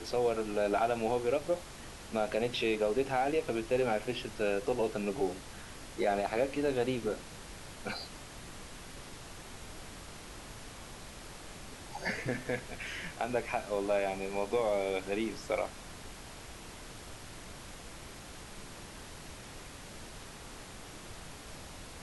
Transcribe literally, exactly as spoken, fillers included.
تصور العلم وهو بيرفرف ما كانتش جودتها عالية، فبالتالي ما عرفتش تلقط النجوم. يعني حاجات كده غريبة. عندك حق والله، يعني الموضوع غريب الصراحة.